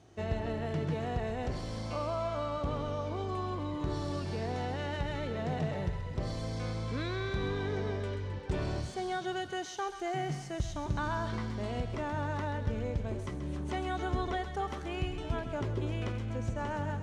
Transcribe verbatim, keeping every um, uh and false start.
Chanter ce chant avec allégresse. Seigneur, je voudrais t'offrir un cœur qui te satisfait.